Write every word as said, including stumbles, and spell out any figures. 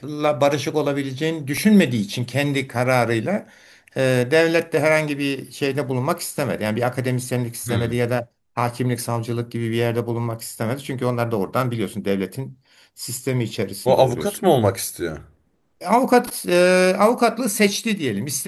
barışık olabileceğini düşünmediği için kendi kararıyla e, devlet de herhangi bir şeyde bulunmak istemedi. Yani bir akademisyenlik istemedi Hmm. ya da hakimlik, savcılık gibi bir yerde bulunmak istemedi. Çünkü onlar da oradan biliyorsun devletin sistemi O içerisinde avukat oluyorsun. mı olmak istiyor? Avukat e, avukatlığı seçti diyelim.